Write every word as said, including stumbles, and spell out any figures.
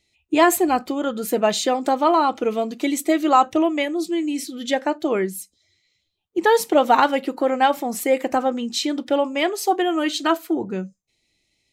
E a assinatura do Sebastião estava lá, provando que ele esteve lá pelo menos no início do dia quatorze. Então isso provava que o Coronel Fonseca estava mentindo pelo menos sobre a noite da fuga.